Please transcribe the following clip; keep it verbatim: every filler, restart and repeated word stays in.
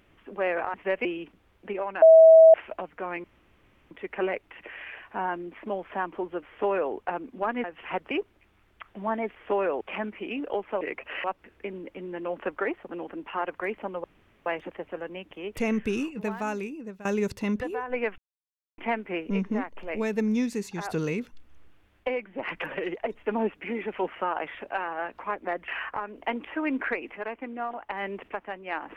where I have the, the honour of going to collect um, small samples of soil. Um, one is Hadvi, one is soil, Tempe, also up in, in the north of Greece, or the northern part of Greece, on the way to Thessaloniki. Tempe, the one, valley, the valley of Tempe. The valley of Tempe, mm-hmm. exactly. Where the Muses used uh, to live. Exactly. It's the most beautiful site, uh, quite mad. Um, and two in Crete, Rethymno and Platanias.